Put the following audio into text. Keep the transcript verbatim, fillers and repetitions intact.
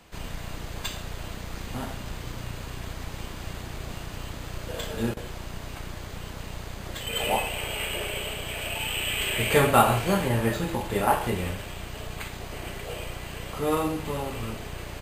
Et comme par hasard, il y avait un truc pour pirater. Comme par...